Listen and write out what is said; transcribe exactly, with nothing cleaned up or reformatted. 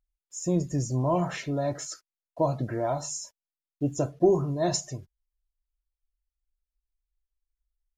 Since this marsh lacks cordgrass, it's a poor nesting.